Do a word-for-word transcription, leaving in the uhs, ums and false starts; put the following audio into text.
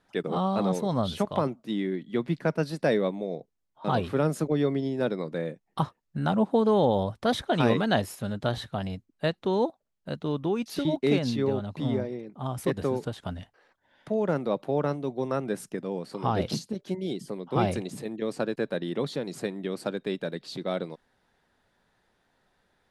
けど、あああ、そうの、ショなんですか。パンっていう呼び方自体はもう、あの、フはい。ランス語読みになるので、あ、なるほど。確かに読めはい。ないですよね。確かに。えっと、えっと、ドイツ語圏ではなく、うん。チョーピン。あ、そうです。えっと、確かね。ポーランドはポーランド語なんですけど、そのはい。歴史的にそのドイツにはい。占領されてたり、ロシアに占領されていた歴史があるの